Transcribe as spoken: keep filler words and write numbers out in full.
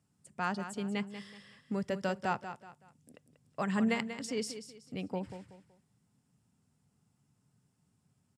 sä pääset, pääset sinne. sinne. Mutta tota, onhan ne siis niinku,